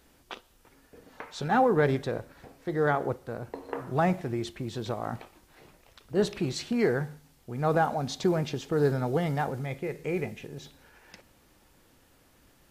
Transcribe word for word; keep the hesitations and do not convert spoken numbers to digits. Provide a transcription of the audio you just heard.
So now we're ready to figure out what the length of these pieces are. This piece here, we know that one's two inches further than the wing. That would make it eight inches.